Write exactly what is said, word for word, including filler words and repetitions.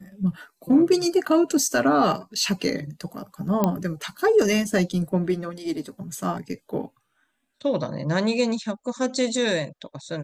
まあ、コンビニで買うとしたら、鮭とかかな。でも高いよね、最近コンビニのおにぎりとかもさ、結構。そうだね。何気にひゃくはちじゅうえんとかすん